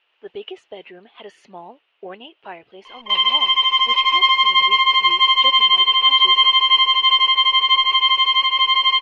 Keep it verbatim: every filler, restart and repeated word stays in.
The biggest bedroom had a small, ornate fireplace on one wall, which had seen recent use judging by the ashes.